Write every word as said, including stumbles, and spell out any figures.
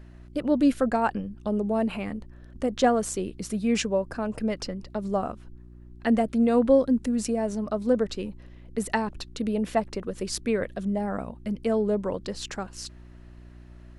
It will be forgotten, on the one hand, that jealousy is the usual concomitant of love, and that the noble enthusiasm of liberty is apt to be infected with a spirit of narrow and illiberal distrust.